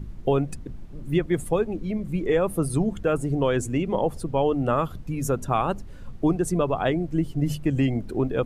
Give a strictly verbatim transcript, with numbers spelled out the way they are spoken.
Und wir, wir folgen ihm, wie er versucht, da sich ein neues Leben aufzubauen nach dieser Tat und es ihm aber eigentlich nicht gelingt. Und er